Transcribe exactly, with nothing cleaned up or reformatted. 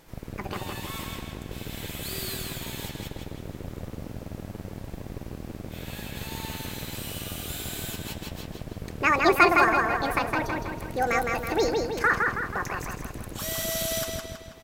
Now, now inside the ball, inside the ball, you will mount three top ball clasps.